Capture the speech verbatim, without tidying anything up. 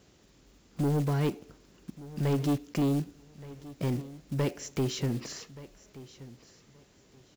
Mobike, Magiclean and Bagstationz.